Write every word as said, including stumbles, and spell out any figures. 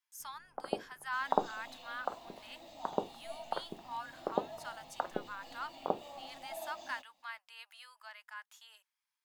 सन् दुई हजार आठमा उनले यू मी और हम चलचित्रबाट निर्देशकका रूपमा डेब्यू गरेका थिए।